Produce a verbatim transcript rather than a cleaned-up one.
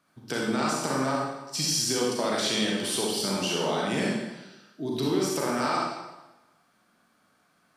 От една страна ти си взел това решение по собствено желание, от друга страна